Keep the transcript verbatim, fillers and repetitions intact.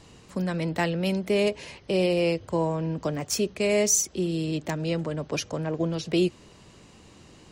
fundamentalmente eh, con, con achiques y también, bueno, pues con algunos vehículos.